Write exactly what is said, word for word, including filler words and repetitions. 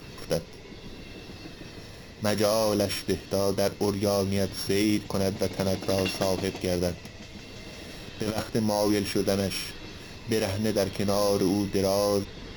افتد. مجالش ده تا در عریانیت سیر کند و تنت را صاحب گردد. به وقت مایل شدنش برهنه در کنار او دراز